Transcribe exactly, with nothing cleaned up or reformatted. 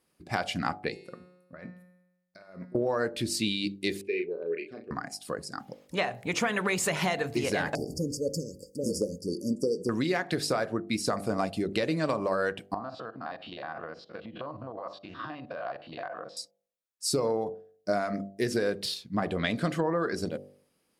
patch and update them, right? Um, or to see if they were already compromised, for example. Yeah, you're trying to race ahead of the exactly. attack. Exactly. And the, the reactive side would be something like you're getting an alert on a certain I P address, but you don't know what's behind that I P address. So um, is it my domain controller? Is it a